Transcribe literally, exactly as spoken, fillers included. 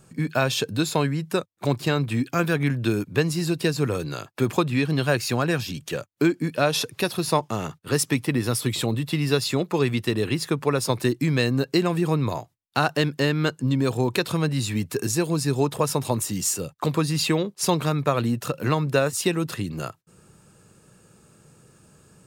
U H deux cent huit contient du un virgule deux benzisothiazolone, peut produire une réaction allergique. E U H quatre cent un, respectez les instructions d'utilisation pour éviter les risques pour la santé humaine et l'environnement. A M M numéro quatre-vingt-dix-huit zéro zéro trois cent trente-six, composition cent grammes par litre, lambda cialotrine.